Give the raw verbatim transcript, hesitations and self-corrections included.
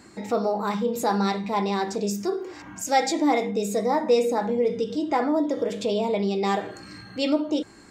తత్వము అహింసా మార్గాన్ని ఆచరిస్తూ స్వచ్ఛ భారత్ దిశగా దేశ అభివృద్ధికి తమ వంతు కృషి చేయాలని అన్నారు. విముక్తి